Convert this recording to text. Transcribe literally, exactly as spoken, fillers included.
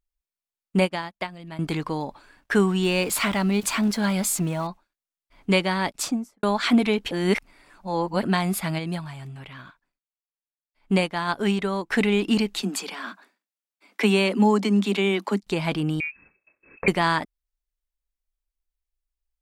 내가 땅을 만들고 그 위에 사람을 창조하였으며 내가 친수로 하늘을 펴고 만상을 명하였노라. 내가 의로 그를 일으킨지라. 그의 모든 길을 곧게 하리니 그가